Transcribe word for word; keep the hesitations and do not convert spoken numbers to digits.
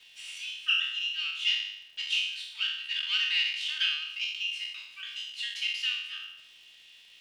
See for heating option, and choose one with an automatic shut-off in case it overheats or tips over.